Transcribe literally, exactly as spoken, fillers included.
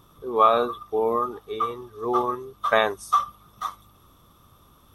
He was born in Rouen, France.